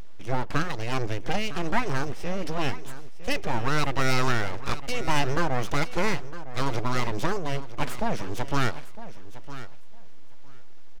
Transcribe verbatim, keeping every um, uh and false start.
You're currently M V P and bring home huge wins. Keep your ride or die around at e bay motors dot com. Eligible items only. Exclusions apply.